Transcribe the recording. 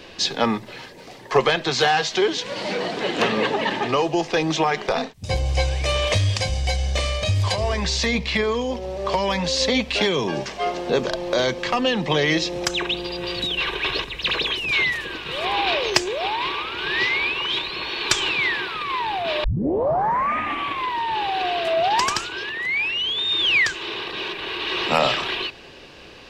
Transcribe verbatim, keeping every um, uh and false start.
and prevent disasters and noble things like that. Calling C Q, calling C Q. Uh, uh, come in, please. Ah.